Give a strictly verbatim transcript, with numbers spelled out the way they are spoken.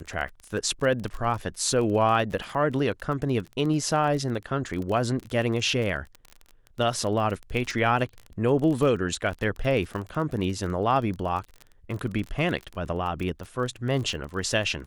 contracts that spread the profits so wide that hardly a company of any size in the country wasn't getting a share. Thus, a lot of patriotic, noble voters got their pay from companies in the lobby block and could be panicked by the lobby at the first mention of recession.